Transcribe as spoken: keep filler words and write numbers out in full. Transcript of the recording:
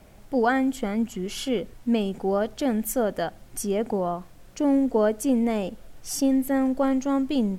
不安全局势美国政策的结果。中国境内新增冠状病